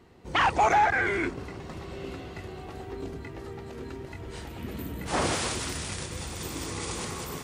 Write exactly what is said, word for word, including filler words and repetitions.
¡Aporar!